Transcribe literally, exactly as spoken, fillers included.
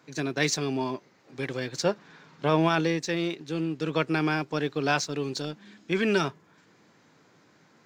एकजना दाइसँग म भेट भएको छ र उहाँले चाहिँ जुन दुर्घटनामा परेको लासहरू हुन्छ, विभिन्न